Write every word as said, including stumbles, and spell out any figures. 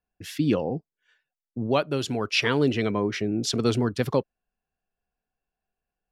feel, what those more challenging emotions, some of those more difficult